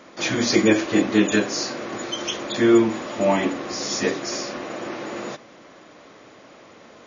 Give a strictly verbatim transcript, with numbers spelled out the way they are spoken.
two significant digits, two point six.